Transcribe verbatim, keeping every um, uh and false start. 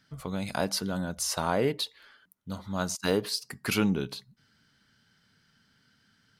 vor gar nicht allzu langer Zeit nochmal selbst gegründet.